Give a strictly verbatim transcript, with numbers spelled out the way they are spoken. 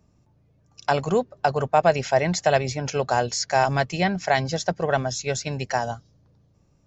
El grup agrupava diferents televisions locals que emetien franges de programació sindicada.